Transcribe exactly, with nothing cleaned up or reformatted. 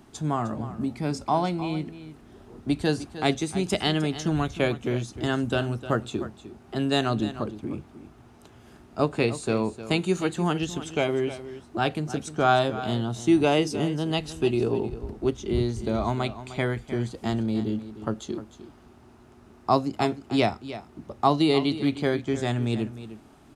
tomorrow, because all I need, because I just need to animate two more characters, and I'm done with part two, and then I'll do part three. Okay, so thank you for two hundred subscribers. Like and subscribe, and I'll see you guys in the next video, which is the all my characters animated part two. All the I'm yeah, all the eighty-three characters animated